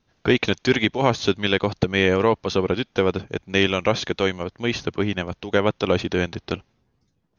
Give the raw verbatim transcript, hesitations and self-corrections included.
Kõik need Türgi puhastused, mille kohta meie Euroopa sõbrad ütlevad, et neil on raske toimuvat mõista, põhinevad tugevatel asitõenditel.